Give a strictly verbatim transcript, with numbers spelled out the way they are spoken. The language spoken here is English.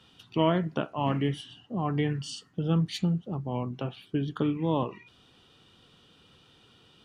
exploit the audience's assumptions about the physical world.